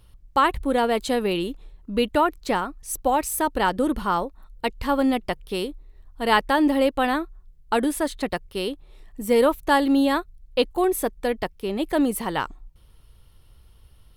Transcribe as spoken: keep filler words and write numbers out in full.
पाठपुराव्याच्या वेळी बिटॉटच्या स्पॉट्सचा प्रादुर्भाव अठ्ठावन्न टक्के, रातांधळेपणा अडुसष्ट टक्के, झेरोफ्थाल्मिया एकोणसत्तर टक्के ने कमी झाला.